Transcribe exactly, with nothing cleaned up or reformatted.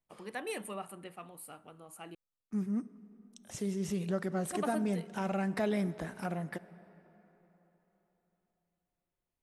porque también fue bastante famosa cuando salió. Ujú. Sí, sí, sí. Lo que pasa es Son que también bastante, arranca lenta, arranca